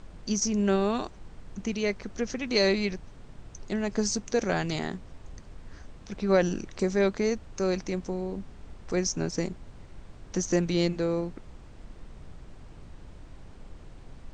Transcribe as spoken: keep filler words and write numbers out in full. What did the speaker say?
Y si no, diría que preferiría vivir en una casa subterránea. Porque igual, qué feo que todo el tiempo, pues no sé, te estén viendo